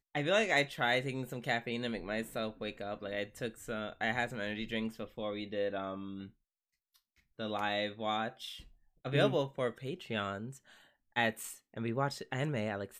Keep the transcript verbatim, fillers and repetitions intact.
I feel like I tried taking some caffeine to make myself wake up. Like I took some, I had some energy drinks before we did um the live watch, available mm. for Patreons. At and we watched anime at like